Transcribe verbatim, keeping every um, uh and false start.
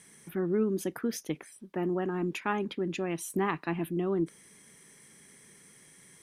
of a room's acoustics than when I'm trying to enjoy a snack I have no intention